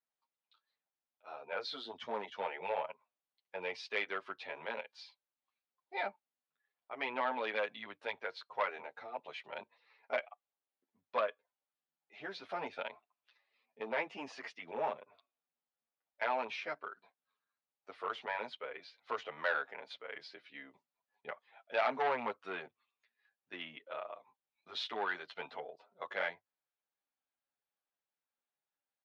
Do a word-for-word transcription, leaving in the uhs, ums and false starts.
Uh, now, this was in twenty twenty-one, and they stayed there for ten minutes. Yeah. I mean, normally that you would think that's quite an accomplishment. Uh, but here's the funny thing. In nineteen sixty-one, Alan Shepard, the first man in space, first American in space, if you, you know, I'm going with the, the, uh, the story that's been told, okay?